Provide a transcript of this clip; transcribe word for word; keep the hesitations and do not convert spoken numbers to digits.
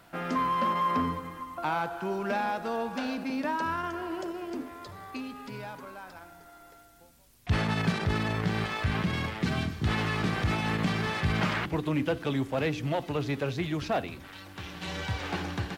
A tu lado vivirán y te hablarán. Oportunitat que li ofereix Mobles i Tresillos Sari.